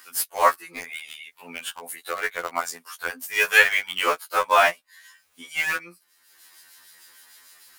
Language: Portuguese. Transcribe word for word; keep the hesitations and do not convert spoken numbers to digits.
de Sporting, e, e pelo menos com o Vitória, que era o mais importante, e a Derby Minhoto também. E, um,